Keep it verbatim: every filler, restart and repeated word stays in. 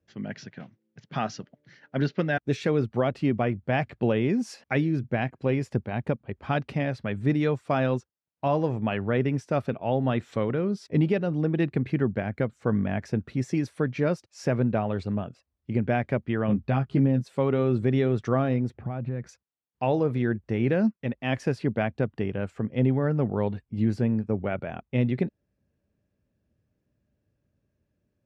from Mexico. It's possible. I'm just putting that. This show is brought to you by Backblaze. I use Backblaze to back up my podcast, my video files, all of my writing stuff, and all my photos. And you get unlimited computer backup for Macs and P Cs for just seven dollars a month. You can back up your own documents, photos, videos, drawings, projects, all of your data, and access your backed up data from anywhere in the world using the web app. And you can